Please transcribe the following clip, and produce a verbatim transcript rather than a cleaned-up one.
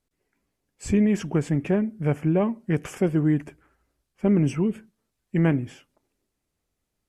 Sin iseggasen kan, d afella, yeṭṭef tadwilt tamenzut iman-is.